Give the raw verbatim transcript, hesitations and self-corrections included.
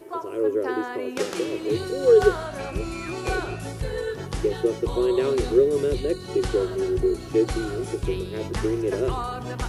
Titles are at least called or is it? Guess we'll have to find out and grill him at next big dog movie. It should be interesting. We'll have to bring it up.